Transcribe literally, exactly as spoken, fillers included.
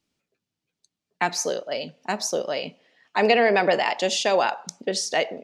Absolutely. Absolutely. I'm going to remember that. Just show up. Just I,